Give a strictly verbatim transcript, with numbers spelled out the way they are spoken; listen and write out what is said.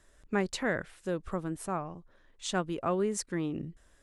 My turf, though Provençal, shall be always green.